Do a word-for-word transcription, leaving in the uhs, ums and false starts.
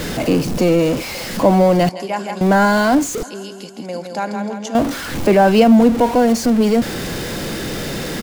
este, como unas tiras animadas y que me gustaban mucho, pero había muy poco de esos videos.